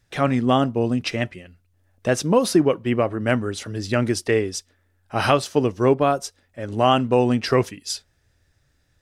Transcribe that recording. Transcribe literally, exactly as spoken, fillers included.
county lawn bowling champion. That's mostly what Bebop remembers from his youngest days, a house full of robots and lawn bowling trophies.